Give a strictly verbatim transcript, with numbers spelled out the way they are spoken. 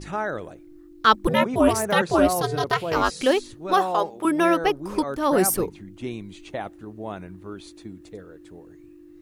আপোনাৰ পৰিষ্কাৰ পৰিচ্ছন্নতা সেৱাক লৈ মই সম্পূৰ্ণৰূপে ক্ষুব্ধ হৈছোঁ।